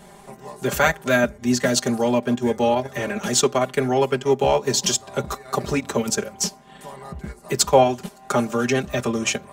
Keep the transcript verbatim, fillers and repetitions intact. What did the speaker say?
The fact that these guys can roll up into a ball and an isopod can roll up into a ball is just a c- complete coincidence. It's called convergent evolution.